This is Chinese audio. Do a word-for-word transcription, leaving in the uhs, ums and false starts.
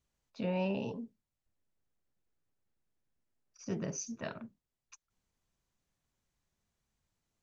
对，是的，是的。